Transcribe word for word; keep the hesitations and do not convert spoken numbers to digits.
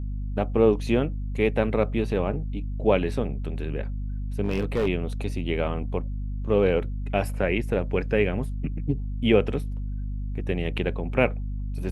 La producción, qué tan rápido se van y cuáles son. Entonces, vea, usted me dijo que había unos que sí llegaban por proveedor hasta ahí, hasta la puerta, digamos, y otros que tenía que ir a comprar.